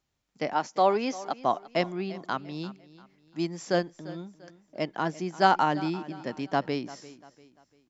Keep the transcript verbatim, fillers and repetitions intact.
There are stories about Amrin Amin, Vincent Ng, and Aziza Ali in the database.